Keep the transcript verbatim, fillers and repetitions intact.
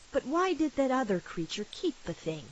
But why did that other creature keep the thing?